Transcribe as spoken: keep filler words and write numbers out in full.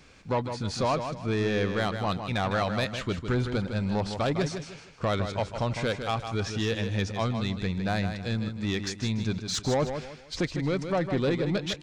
Robertson side for their round one N R L match with Brisbane in Las Vegas. Crichton's off contract after this year and has only been named in the extended squad. Sticking with rugby league, and Mitch